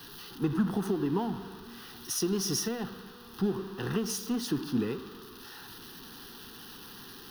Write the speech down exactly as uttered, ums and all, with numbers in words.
Mais plus profondément, c'est nécessaire pour rester ce qu'il est,